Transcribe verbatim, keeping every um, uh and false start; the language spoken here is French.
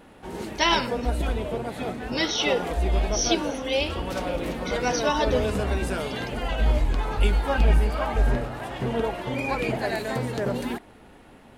Dame, monsieur, si vous voulez, je vais m'asseoir à dos.